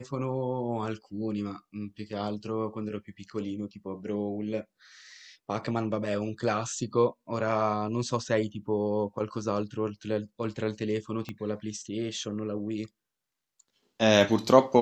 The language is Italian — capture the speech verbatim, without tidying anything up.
telefono alcuni, ma mm, più che altro quando ero più piccolino, tipo Brawl, Pac-Man, vabbè, un classico. Ora non so se hai tipo qualcos'altro oltre al, oltre al telefono, tipo la PlayStation o la Wii. Eh, purtroppo